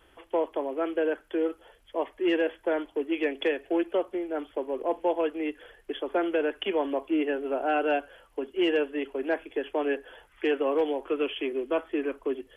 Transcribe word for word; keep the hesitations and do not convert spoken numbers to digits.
azt tartam az emberektől, és azt éreztem, hogy igen, kell folytatni, nem szabad abba hagyni, és az emberek ki vannak éhezve erre, hogy érezzék, hogy nekik is van, például a roma közösségről beszélek, hogy